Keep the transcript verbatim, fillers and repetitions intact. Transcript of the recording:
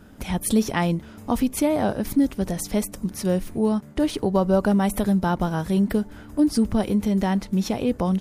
Herzlich ein. Offiziell eröffnet wird das Fest um zwölf Uhr durch Oberbürgermeisterin Barbara Rinke und Superintendant Michael Born.